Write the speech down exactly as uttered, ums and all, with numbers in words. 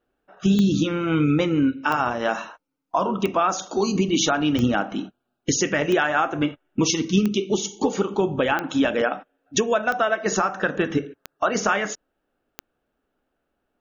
तीहिम मिन आया, और उनके पास कोई भी निशानी नहीं आती। इससे पहली आयात में मुशरिकीन के उस कुफ्र को बयान किया गया जो वो अल्लाह ताला के साथ करते थे, और इस आयत